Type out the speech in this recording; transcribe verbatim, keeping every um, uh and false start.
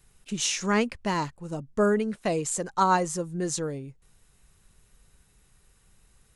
He shrank back with a burning face and eyes of misery.